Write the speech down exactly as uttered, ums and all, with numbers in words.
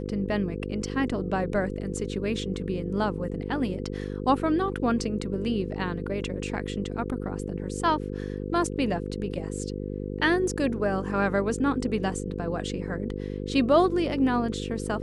Captain Benwick, entitled by birth and situation to be in love with an Elliot, or from not wanting to believe Anne a greater attraction to Uppercross than herself, must be left to be guessed. Anne's goodwill, however, was not to be lessened by what she heard. She boldly acknowledged herself